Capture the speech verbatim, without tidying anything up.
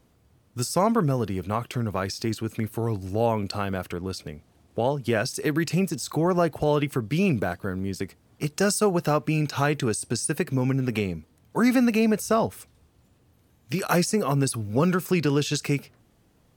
The somber melody of Nocturne of Ice stays with me for a long time after listening. While, yes, it retains its score-like quality for being background music, it does so without being tied to a specific moment in the game, or even the game itself. The icing on this wonderfully delicious cake